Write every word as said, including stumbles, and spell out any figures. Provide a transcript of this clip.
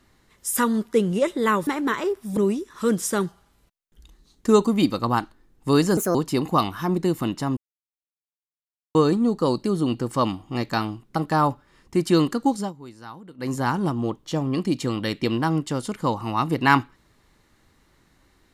Song tình nghĩa Lào mãi mãi núi hơn sông. Thưa quý vị và các bạn, với dân số chiếm khoảng hai mươi tư phần trăm, với nhu cầu tiêu dùng thực phẩm ngày càng tăng cao, thị trường các quốc gia Hồi giáo được đánh giá là một trong những thị trường đầy tiềm năng cho xuất khẩu hàng hóa Việt Nam.